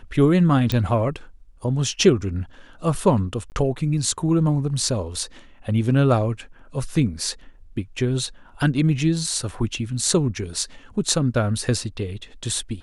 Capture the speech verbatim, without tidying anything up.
pure in mind and heart, almost children, are fond of talking in school among themselves, and even aloud, of things, pictures, and images of which even soldiers would sometimes hesitate to speak.